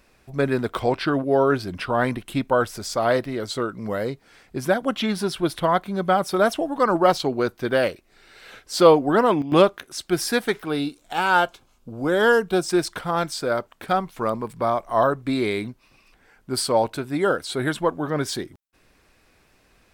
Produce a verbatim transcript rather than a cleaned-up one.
in the culture wars and trying to keep our society a certain way? Is that what Jesus was talking about? So that's what we're going to wrestle with today. So we're going to look specifically at where does this concept come from about our being the salt of the earth. So here's what we're going to see.